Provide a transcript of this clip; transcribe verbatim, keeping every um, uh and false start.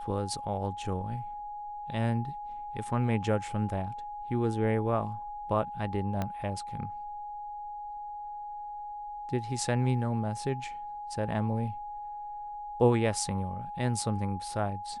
'twas all joy, and, if one may judge from that, he was very well, but I did not ask him. "Did he send me no message?" said Emily. "Oh yes, Signora, and something besides.